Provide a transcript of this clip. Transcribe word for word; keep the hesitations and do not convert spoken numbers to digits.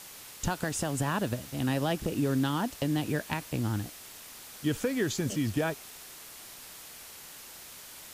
talk ourselves out of it. And I like that you're not and that you're acting on it. You figure since he's got